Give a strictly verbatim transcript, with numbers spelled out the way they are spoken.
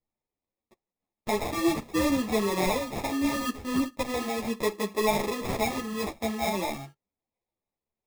Pasó en general también influir por la música popular rusa y española.